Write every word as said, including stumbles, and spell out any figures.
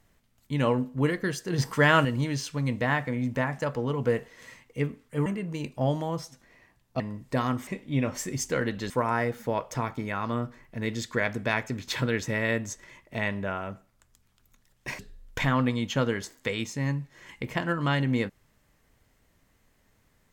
you know, Whitaker stood his ground and he was swinging back. I mean, he backed up a little bit. It, it reminded me almost of Don, you know, they started just Fry fought Takayama and they just grabbed the backs of each other's heads and uh, pounding each other's face in. It kind of reminded me of